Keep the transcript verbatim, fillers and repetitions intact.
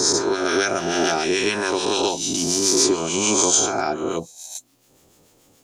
guerra mondiale vennero proposte diminuzioni di costo calcolo.